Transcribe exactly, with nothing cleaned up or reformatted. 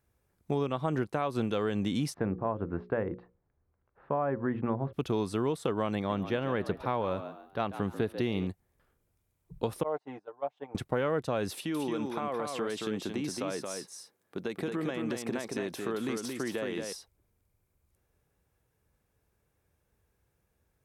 More than one hundred thousand are in the eastern part of the state. Five regional hospitals are also running on generator power, down from fifteen. Authorities are rushing to prioritize fuel, fuel and power, and power restoration, restoration to these to sites, sites, but they, but could, they remain could remain disconnected, disconnected for at least, for at least three, three days. days.